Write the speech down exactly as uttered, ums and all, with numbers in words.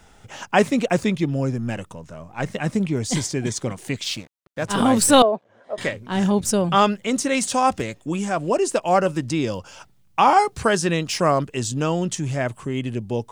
I think I think you're more than medical, though. I th- I think you're a sister that's going to fix shit. That's what I, I hope think. so. Okay. I hope so. Um, in today's topic, we have what is the art of the deal? Our President Trump is known to have created a book